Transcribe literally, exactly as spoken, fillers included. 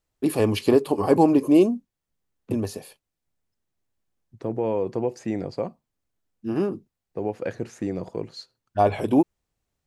فهي مشكلتهم عيبهم الاثنين المسافه. طابة طابة في سينا صح؟ مهم. طابة في آخر سينا خالص. على الحدود